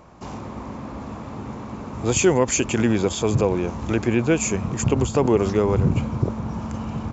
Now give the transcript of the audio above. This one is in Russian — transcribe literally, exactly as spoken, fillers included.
зачем вообще телевизор создал я для передачи и чтобы с тобой разговаривать